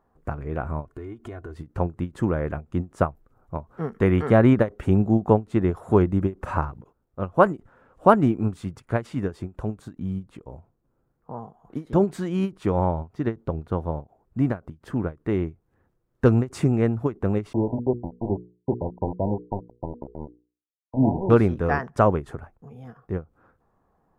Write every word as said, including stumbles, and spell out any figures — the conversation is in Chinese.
大家啦吼，第一件就是通知厝内的人紧走哦。嗯、第二件你来评估讲这个会你要拍无？呃，反而反而毋是一开始就先通知一一九。哦。通知一一九吼，这个动作吼，你若伫厝内底当咧庆宴会，当咧烧，可能就走袂出来。对。